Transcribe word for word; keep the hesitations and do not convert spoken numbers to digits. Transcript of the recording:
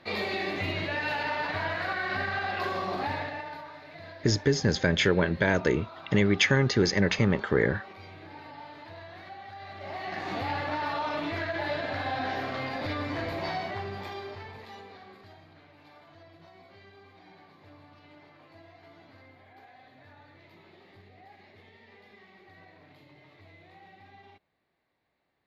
His business venture went badly, and he returned to his entertainment career.